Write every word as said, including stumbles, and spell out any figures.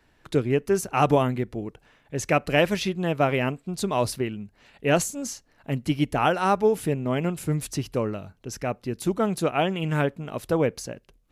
strukturiertes Abo-Angebot. Es gab drei verschiedene Varianten zum Auswählen. Erstens ein Digital-Abo für neunundfünfzig Dollar. Das gab dir Zugang zu allen Inhalten auf der Website.